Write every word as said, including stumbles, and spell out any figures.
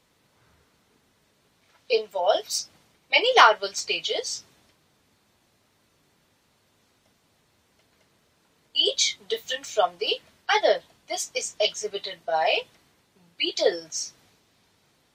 involves many larval stages, each different from the other. This is exhibited by beetles.